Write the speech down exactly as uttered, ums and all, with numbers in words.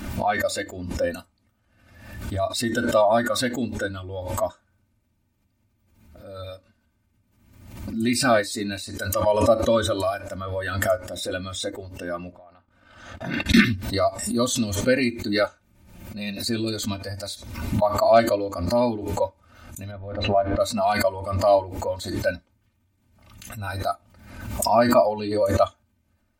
aikasekunteina. Ja sitten tämä aikasekunteina luokka öö, lisäisi sinne sitten tavalla tai toisella, että me voidaan käyttää siellä myös sekunteja mukana. Ja jos ne olisi perittyjä, niin silloin jos me tehtäisiin vaikka aikaluokan taulukko, niin me voitaisiin laittaa sinne aikaluokan taulukkoon sitten näitä aikaolioita